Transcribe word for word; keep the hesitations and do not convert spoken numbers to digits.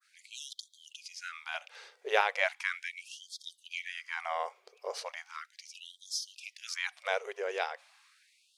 tíz ember, jágerkendeni hívtak ugye régen a, a szolid ágú tizenöt, ezért, mert ugye a jág